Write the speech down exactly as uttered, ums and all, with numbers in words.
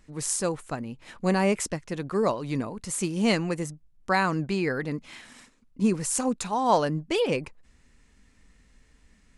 It was so funny when I expected a girl, you know, to see him with his brown beard, and he was so tall and big.